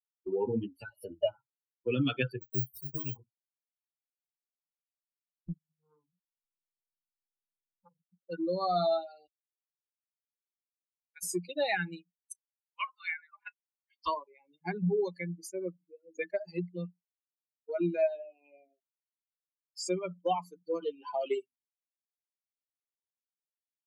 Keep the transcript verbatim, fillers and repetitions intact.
دوروه من تحت لتحت، ولما جت الفرصة ضربه. اللي هو بس كده يعني برضه يعني الواحد محتار، يعني هل هو كان بسبب ذكاء هتلر ولا بسبب ضعف الدول اللي حواليه؟